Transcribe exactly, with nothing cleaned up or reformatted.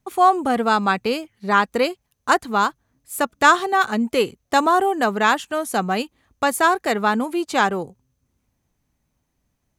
Form ભરવા માટે રાત્રે અથવા સપ્તાહના અંતે તમારો નવરાશનો સમય પસાર કરવાનું વિચારો.